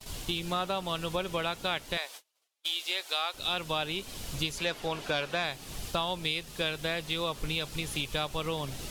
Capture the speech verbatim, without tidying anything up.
टीमा दा मनोबल बड़ा घट्ट ऐ की जे गाहक हर बारी जिसलै फोन करदा ऐ तां ओह् मेद करदा ऐ जे ओह् अपनी अपनी सीटा पर होन।